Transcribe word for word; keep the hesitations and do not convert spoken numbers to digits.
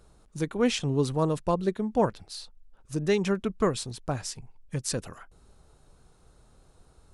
The question was one of public importance, the danger to persons passing, et cetera.